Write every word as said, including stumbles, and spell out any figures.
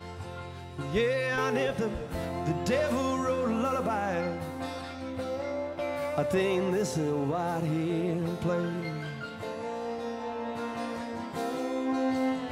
Yeah, and if the, the devil wrote a lullaby, I think this is what he'll play.